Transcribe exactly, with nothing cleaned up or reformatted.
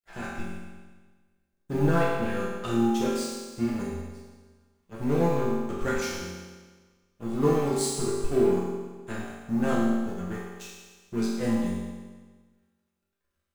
happy. The nightmare of unjust feelings, of normal oppression, of laws for the poor and none for the rich, was ended.